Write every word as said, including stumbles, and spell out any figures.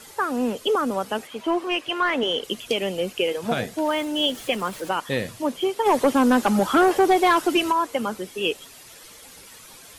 普段今の私調布駅前に来てるんですけれども、はい、公園に来てますが、ええ、もう小さいお子さんなんかもう半袖で遊び回ってますし、